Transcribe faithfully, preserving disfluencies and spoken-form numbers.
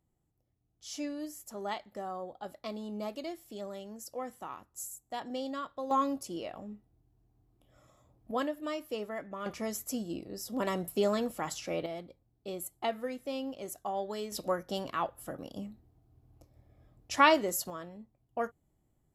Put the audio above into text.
Choose to let go of any negative feelings or thoughts that may not belong to you. One of my favorite mantras to use when I'm feeling frustrated is everything is always working out for me. Try this one, or